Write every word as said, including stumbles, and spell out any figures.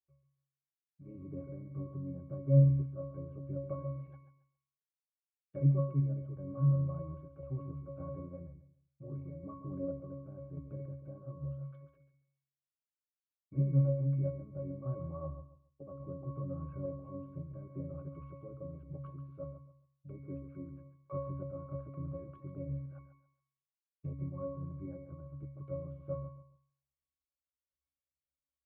Viihde, rentoutuminen tai jännitys saattaisi sopia paremmin. Ja rikoskirjallisuuden maailmanlaajuisesta suosiosta päätellen murhien makuun eivät ole päässeet pelkästään anglosaksit. Miljoonat lukijat ympäri maailmaa ovat kuin kotonaan Sherlock Holmesin täyteen ahdetussa poikamiesboksissa Baker Street kaksisataakaksikymmentäyksi D:ssä. Neiti Martinin viehättävässä pikkutalossa